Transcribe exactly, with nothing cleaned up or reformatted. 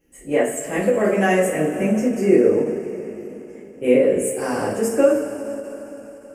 Yes, time to organize, and the thing to do is uh, just go